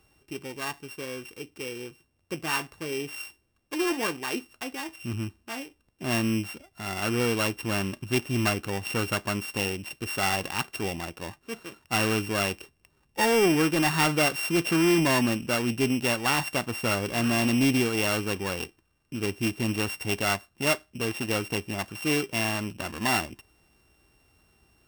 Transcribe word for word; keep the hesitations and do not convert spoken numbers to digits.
people's offices. It gave the bad place a little more life, I guess, mm-hmm. right? And uh, I really liked when Vicky Michael shows up on stage beside actual Michael. I was like, oh, we're going to have that switcheroo moment that we didn't get last episode. And then immediately I was like, wait, Vicky can just take off. Yep, there she goes taking off her suit, and never mind.